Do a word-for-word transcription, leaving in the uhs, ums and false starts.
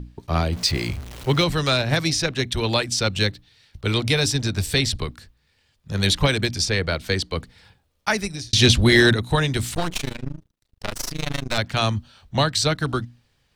I T. We'll go from a heavy subject to a light subject, but it'll get us into the Facebook. And there's quite a bit to say about Facebook. I think this is just weird. According to Fortune dot C N N dot com, Mark Zuckerberg